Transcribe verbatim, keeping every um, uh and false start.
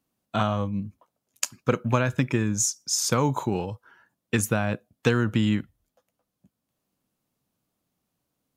Um, but what I think is so cool is that there would be